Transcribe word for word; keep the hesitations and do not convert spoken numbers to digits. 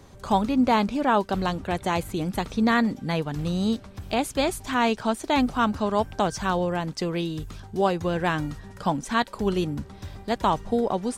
ของดินแดนที่เรากำลังกระจายเสียงจากที่นั่นในวันนี้ เอส บี เอส ไทยขอแสดงความเคารพต่อชาววรัญจุรีวอยเวอรังของชาติคูลินและต่อผู้อาวุ